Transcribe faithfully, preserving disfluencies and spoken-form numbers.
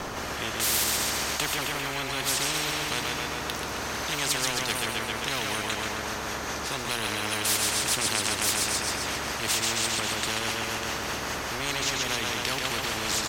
Different from the ones I've seen, but the thing is they're all different. They all work. Some better than others. Sometimes it's if you need, but uh, the main issue that I dealt with was